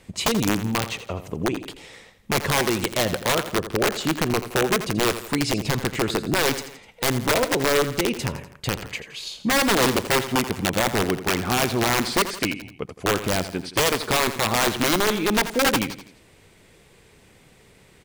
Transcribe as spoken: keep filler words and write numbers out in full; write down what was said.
continue much of the week. My colleague Ed Ark reports you can look forward to near freezing temperatures at night and well below daytime temperatures. Normally, the first week of November would bring highs around sixty, but the forecast instead is calling for highs mainly in the forties.